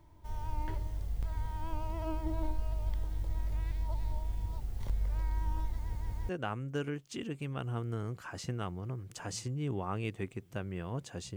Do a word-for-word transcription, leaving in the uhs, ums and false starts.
남들을 찌르기만 하는 가시나무는 자신이 왕이 되겠다며 자신